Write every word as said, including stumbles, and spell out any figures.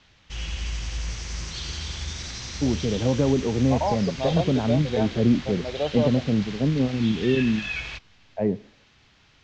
قول كده اللي هو جو الاغنيه اه الكامل، كنا فاحنا باند كنا عاملين باند زي يعني، فريق كده. كنا مدرسه انت واحده. مثلا اللي بتغني وانا اللي ايه ال- ايوه.